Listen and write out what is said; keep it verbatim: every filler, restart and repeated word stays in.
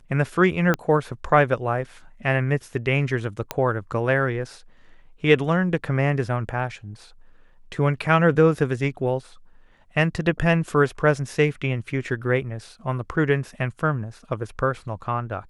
In the free intercourse of private life, and amidst the dangers of the court of Galerius, he had learned to command his own passions, to encounter those of his equals, and to depend for his present safety and future greatness on the prudence and firmness of his personal conduct.